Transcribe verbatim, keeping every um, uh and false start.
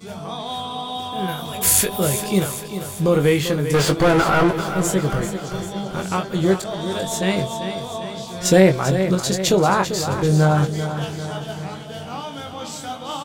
like fit, like you know, motivation and discipline. I'm, let's take a break. I, I, you're, you're same, same. I, let's just chillax. I've been. Uh,